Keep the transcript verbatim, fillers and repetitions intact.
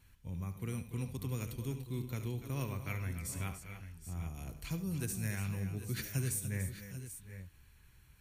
まあ、これこの言葉が届くかどうかは分からないんですが、あ多分ですね、あの僕がですね